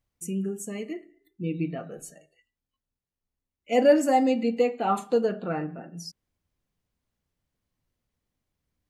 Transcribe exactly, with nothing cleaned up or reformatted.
single-sided, maybe double-sided. Errors I may detect after the trial balance.